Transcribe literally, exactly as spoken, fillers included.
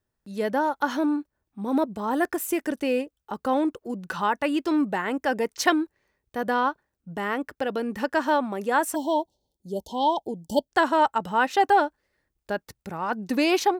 यदा अहं मम बालकस्य कृते अकौण्ट् उद्घाटयितुं ब्याङ्क् अगच्छम् तदा ब्याङ्क्प्रबन्धकः मया सह यथा उद्धतः अभाषत तत् प्राद्वेषम्।